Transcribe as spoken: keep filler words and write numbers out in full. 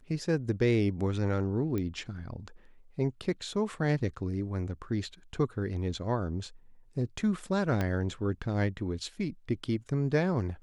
He said the babe was an unruly child, and kicked so frantically when the priest took her in his arms that two flat irons were tied to its feet to keep them down.